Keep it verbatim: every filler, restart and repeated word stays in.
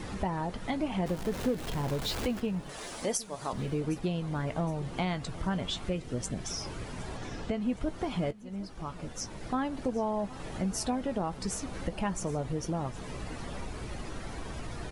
bad and ahead of the good cabbage, thinking, this will help me to regain my own and to punish faithlessness. Then he put the heads in his pockets, climbed the wall, and started off to seek the castle of his love.